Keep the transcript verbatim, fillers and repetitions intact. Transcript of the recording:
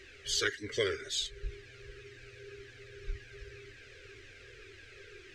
second class.